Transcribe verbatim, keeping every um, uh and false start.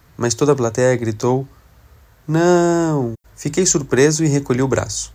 Mas toda a plateia gritou: "Não!". Fiquei surpreso e recolhi o braço.